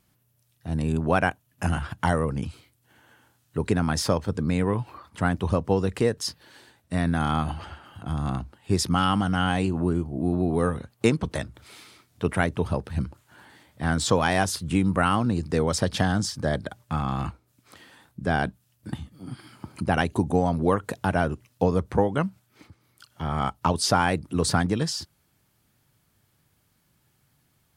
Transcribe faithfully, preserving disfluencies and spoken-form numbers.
And what a uh, irony. Looking at myself at the mirror, trying to help other kids. And uh, uh, his mom and I, we, we were impotent to try to help him. And so I asked Jim Brown if there was a chance that uh, that that I could go and work at another program uh, outside Los Angeles.